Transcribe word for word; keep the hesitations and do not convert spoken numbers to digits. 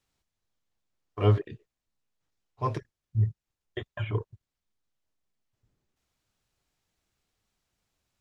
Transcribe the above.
Para ver. Conta aí. O que que achou?